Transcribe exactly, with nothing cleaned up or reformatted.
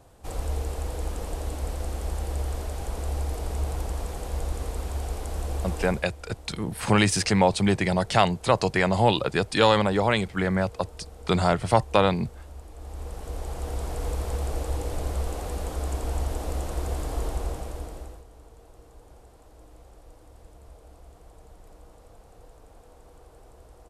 Ett, ett journalistiskt klimat som lite grann har kantrat åt ena hållet. Jag, jag, menar, jag har inget problem med att, att den här författaren